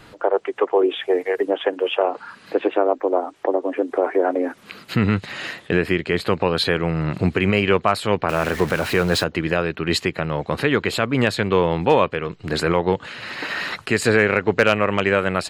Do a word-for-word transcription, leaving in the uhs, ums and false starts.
que repito, pois que, que viña sendo xa desexada pola, pola conxunto da ciudadanía. Uh-huh. É dicir, que isto pode ser un, un primeiro paso para a recuperación desa actividade turística no concello, que xa viña sendo boa, pero desde logo que se recupera a normalidade na